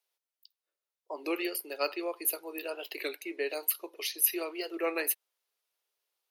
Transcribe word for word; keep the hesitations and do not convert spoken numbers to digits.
Ondorioz, negatiboak izango dira bertikalki beheranzko posizio abiadura nahiz eta.